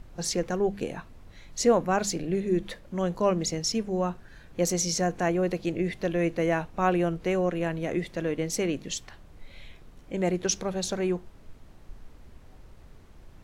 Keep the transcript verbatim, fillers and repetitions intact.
sieltä lukea. Se on varsin lyhyt, noin kolmisen sivua, ja se sisältää joitakin yhtälöitä ja paljon teorian ja yhtälöiden selitystä. Emeritusprofessori Jukka